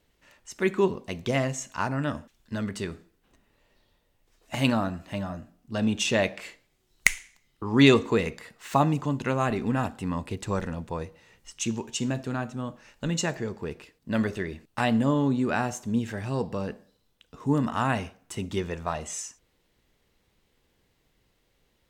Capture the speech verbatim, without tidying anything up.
It's pretty cool, I guess. I don't know. Number two. Hang on, hang on. Let me check real quick. Fammi controllare un attimo che torno poi. Ci, ci metto un attimo. Let me check real quick. Number three. I know you asked me for help, but who am I to give advice?